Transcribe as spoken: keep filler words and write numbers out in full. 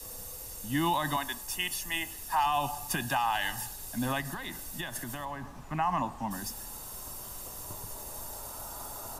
You are going to teach me how to dive. And they're like, great, yes, because they're always phenomenal swimmers.